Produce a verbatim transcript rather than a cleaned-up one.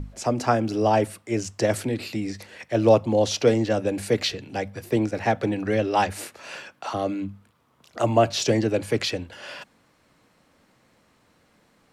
Sometimes life is definitely a lot more stranger than fiction. Like the things that happen in real life um, are much stranger than fiction.